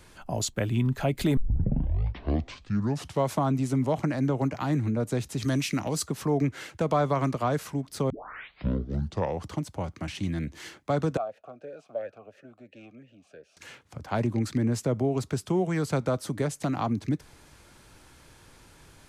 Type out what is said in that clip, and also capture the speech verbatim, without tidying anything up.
Aus Berlin Kai Clement. Die Luftwaffe an diesem Wochenende rund hundertsechzig Menschen ausgeflogen. Dabei waren drei Flugzeuge, darunter auch Transportmaschinen. Bei Bedarf konnte es weitere Flüge geben, hieß es. Verteidigungsminister Boris Pistorius hat dazu gestern Abend mit